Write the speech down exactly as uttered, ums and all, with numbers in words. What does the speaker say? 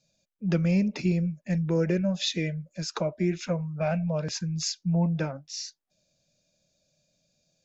The main theme in "Burden of Shame" is copied from Van Morrison's "Moondance".